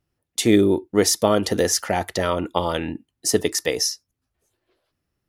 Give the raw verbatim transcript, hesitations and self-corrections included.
to respond to this crackdown on civic space?